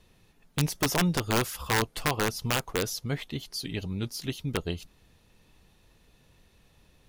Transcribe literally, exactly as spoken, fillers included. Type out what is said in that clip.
Insbesondere Frau Torres Marques möchte ich zu ihrem nützlichen Bericht